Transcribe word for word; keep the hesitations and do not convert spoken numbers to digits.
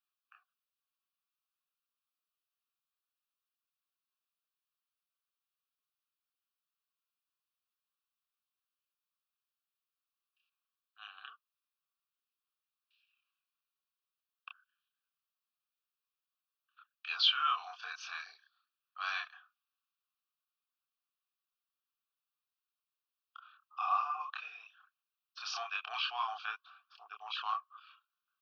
Mhm. Bien sûr, en fait, c'est... Ouais. Ah, ok. Ce sont des bons choix, en fait. Ce sont des bons choix.